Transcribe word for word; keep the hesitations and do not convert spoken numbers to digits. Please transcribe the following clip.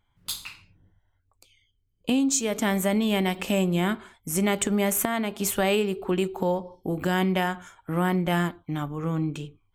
Nchi ya Tanzania na Kenya zinatumia sana Kiswahili kuliko Uganda, Rwanda na Burundi.